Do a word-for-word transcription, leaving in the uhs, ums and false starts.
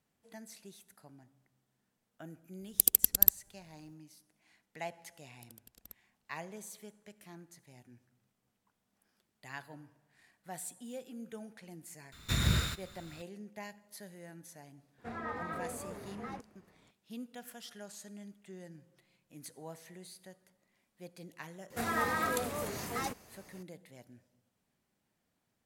ans Licht kommen. Und nichts, was geheim ist, bleibt geheim. Alles wird bekannt werden. Darum, was ihr im Dunkeln sagt, wird am hellen Tag zu hören sein. Und was ihr jemandem hinter verschlossenen Türen ins Ohr flüstert, wird in aller Öffentlichkeit verkündet werden.